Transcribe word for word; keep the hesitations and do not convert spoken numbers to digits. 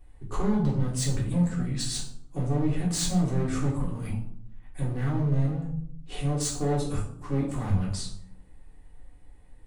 The cold did not seem to increase, although we had snow very frequently, and now and then hail squalls of great violence.